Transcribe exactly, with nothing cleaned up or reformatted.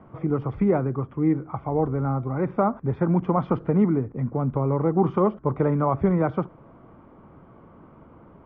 filosofía de construir a favor de la naturaleza, de ser mucho más sostenible en cuanto a los recursos, porque la innovación y la sostenibilidad